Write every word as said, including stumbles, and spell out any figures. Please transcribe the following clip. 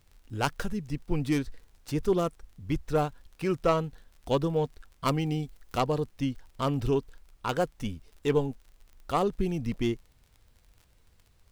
লাক্ষাদ্বীপ দ্বীপপুঞ্জের চেতলাত, বিত্রা, কিলতান, কদমত, আমিনি, কাবারত্তি, আন্দ্রোথ, আগাত্তি এবং কালপেনি দ্বীপে